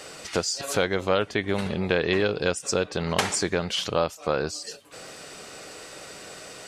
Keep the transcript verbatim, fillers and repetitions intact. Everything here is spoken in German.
dass Vergewaltigung in der Ehe erst seit den Neunzigern strafbar ist.